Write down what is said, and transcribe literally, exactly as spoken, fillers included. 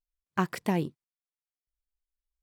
悪態。